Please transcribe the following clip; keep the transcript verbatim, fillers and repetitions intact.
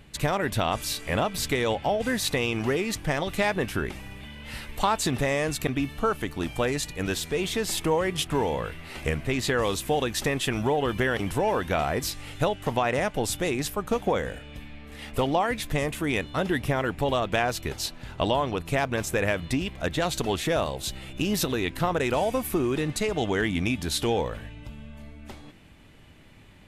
countertops, and upscale alder stain raised panel cabinetry. Pots and pans can be perfectly placed in the spacious storage drawer, and Pacero's full extension roller bearing drawer guides help provide ample space for cookware. The large pantry and under-counter pull-out baskets, along with cabinets that have deep, adjustable shelves, easily accommodate all the food and tableware you need to store.